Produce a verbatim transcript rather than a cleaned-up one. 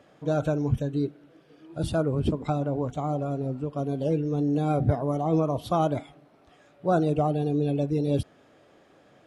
هداة المهتدين. أسأله سبحانه وتعالى أن يرزقنا العلم النافع والعمل الصالح، وأن يجعلنا من الذين يستمعون